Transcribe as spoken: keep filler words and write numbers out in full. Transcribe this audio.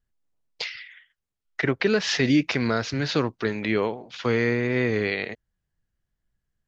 Creo que la serie que más me sorprendió fue